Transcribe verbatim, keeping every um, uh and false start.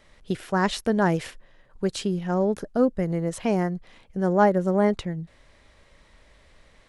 He flashed the knife, which he held open in his hand in the light of the lantern.